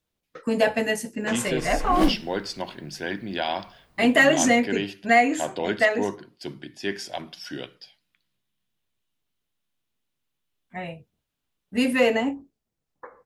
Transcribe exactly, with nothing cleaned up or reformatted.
com independência financeira. É Dieses bom. verschmolz noch im selben Jahr É mit dem inteligente, Landgericht não é isso? Intelig- Kadolsburg zum Bezirksamt Fürth. É. Viver, né?